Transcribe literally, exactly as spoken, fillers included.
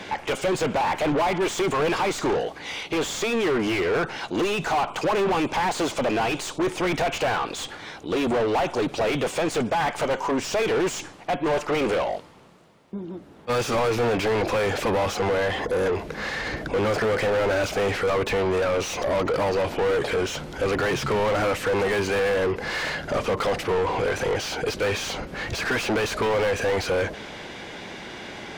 Defensive back and wide receiver in high school. His senior year, Lee caught twenty-one passes for the Knights with three touchdowns. Lee will likely play defensive back for the Crusaders at North Greenville. Well, it's always been a dream to play football somewhere, and when North Greenville came around and asked me for the opportunity, I was all, I was all for it because it was a great school, and I have a friend that goes there, and I feel comfortable with everything. It's, it's based, it's a Christian-based school and everything, so